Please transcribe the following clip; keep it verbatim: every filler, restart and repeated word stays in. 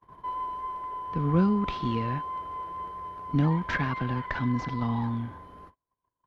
The road here, no traveler comes along.